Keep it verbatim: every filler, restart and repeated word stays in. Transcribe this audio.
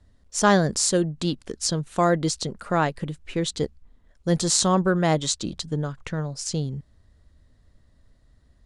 Silence so deep that some far-distant cry could have pierced it lent a somber majesty to the nocturnal scene.